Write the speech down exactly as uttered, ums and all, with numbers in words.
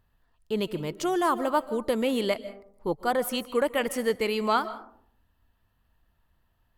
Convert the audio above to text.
இன்னைக்கு மெட்ரோல அவ்வளவா கூட்டமே இல்ல, உட்கார சீட் கூட கிடைச்சது தெரியுமா?